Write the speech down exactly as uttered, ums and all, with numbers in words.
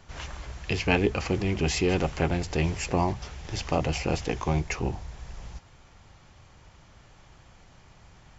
it's very affirming to see the parents staying strong despite the stress they're going through.